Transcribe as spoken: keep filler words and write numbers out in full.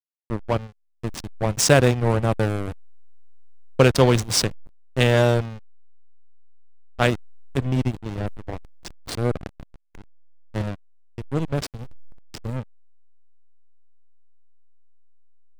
one it's in one setting or another, but it's always the same. And I immediately after watching this episode, and it really messed me up.